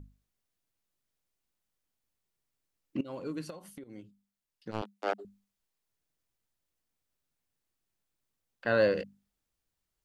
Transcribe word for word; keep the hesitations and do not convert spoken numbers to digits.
Não, eu vi só o filme. Que é um- Cara,